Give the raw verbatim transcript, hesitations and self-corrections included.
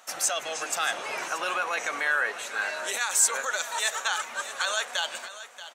himself over time. A little bit like a marriage then. Yeah, sort of. Yeah, I like that. I like